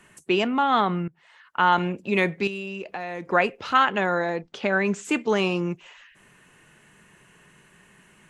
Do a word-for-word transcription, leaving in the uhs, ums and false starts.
be a mum, um, you know, be a great partner, a caring sibling.